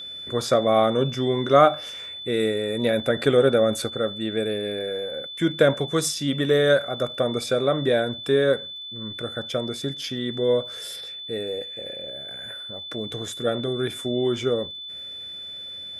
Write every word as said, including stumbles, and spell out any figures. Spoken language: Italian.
Po' savano, giungla e niente, anche loro devono sopravvivere più tempo possibile adattandosi all'ambiente, mh, procacciandosi il cibo e, e, appunto costruendo un rifugio.